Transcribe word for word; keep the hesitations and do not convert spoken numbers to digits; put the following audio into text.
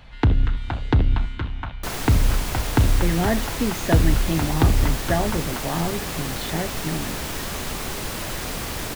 A large piece suddenly came off and fell with a loud and sharp noise.